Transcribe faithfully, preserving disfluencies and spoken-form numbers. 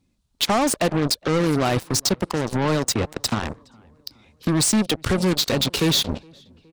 Charles Edward's early life was typical of royalty at the time. He received a privileged education,